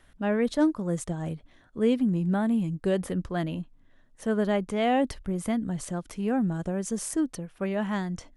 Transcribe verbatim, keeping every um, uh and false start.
My rich uncle has died, leaving me money and goods in plenty, so that I dare to present myself to your mother as a suitor for your hand.